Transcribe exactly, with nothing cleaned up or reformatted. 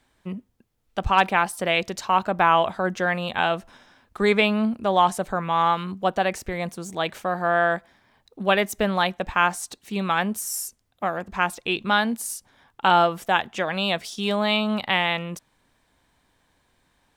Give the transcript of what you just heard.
the podcast today to talk about her journey of grieving the loss of her mom, what that experience was like for her, what it's been like the past few months or the past eight months of that journey of healing and